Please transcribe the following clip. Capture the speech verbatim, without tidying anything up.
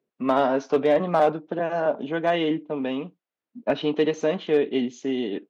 Mas tô bem animado para jogar ele também. Achei interessante ele ser